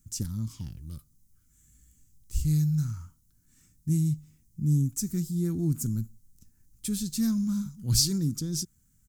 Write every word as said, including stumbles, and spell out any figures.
讲好了。天哪，你你这个业务怎么就是这样吗？我心里真是